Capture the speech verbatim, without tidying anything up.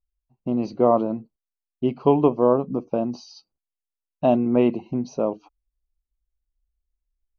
in his garden, he crawled over the fence and made himself